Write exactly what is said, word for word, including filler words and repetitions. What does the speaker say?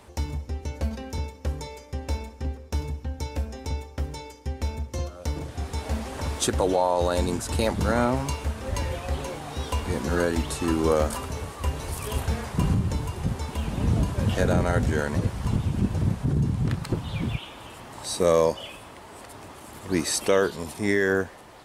Chippewa Landings Campground. Getting ready to uh, head on our journey. So we starting here